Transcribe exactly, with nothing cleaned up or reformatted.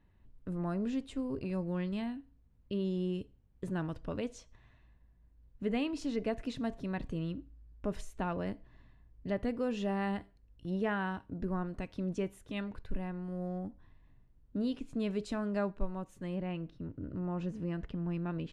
w moim życiu i ogólnie i znam odpowiedź. Wydaje mi się, że Gadki, Szmatki, Martini powstały dlatego, że ja byłam takim dzieckiem, któremu nikt nie wyciągał pomocnej ręki, może z wyjątkiem mojej mamy